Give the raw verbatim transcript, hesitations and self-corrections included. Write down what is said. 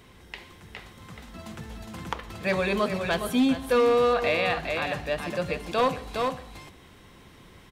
Revolvemos despacito, eh, a los pedacitos de toc, toc.